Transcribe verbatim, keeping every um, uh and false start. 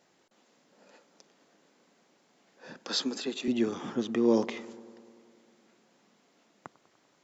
посмотреть видео разбивалки